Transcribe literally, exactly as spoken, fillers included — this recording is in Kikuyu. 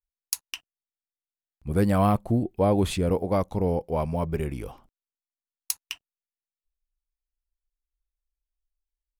Muthenya waku wa gũciarwo ũgakorwo wa mwambĩrĩrio.